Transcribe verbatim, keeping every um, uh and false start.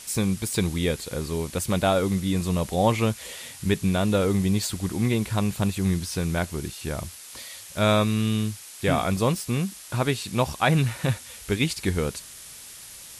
ist ein bisschen weird. Also, dass man da irgendwie in so einer Branche miteinander irgendwie nicht so gut umgehen kann, fand ich irgendwie ein bisschen merkwürdig, ja. Ähm, ja, hm. ansonsten habe ich noch einen Bericht gehört.